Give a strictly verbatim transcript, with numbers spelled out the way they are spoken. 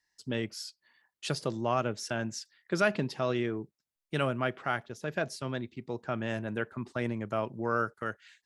makes just a lot of sense, because I can tell you, you know, in my practice, I've had so many people come in and they're complaining about work, or